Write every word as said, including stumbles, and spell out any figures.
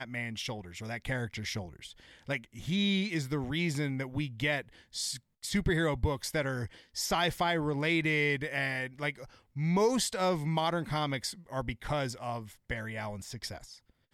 that man's shoulders or that character's shoulders. Like, he is the reason that we get s- superhero books that are sci-fi related, and like most of modern comics are because of Barry Allen's success.